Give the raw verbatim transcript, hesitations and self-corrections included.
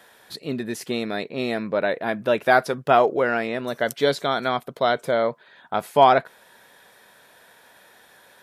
into this game I am, but I, I'm like, that's about where I am. Like, I've just gotten off the plateau. I've fought a